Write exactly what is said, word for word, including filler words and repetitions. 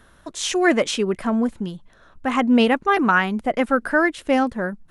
felt sure that she would come with me, but had made up my mind that if her courage failed her,